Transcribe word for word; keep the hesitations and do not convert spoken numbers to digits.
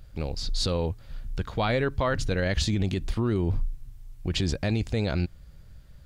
signals. So the quieter parts that are actually going to get through, which is anything on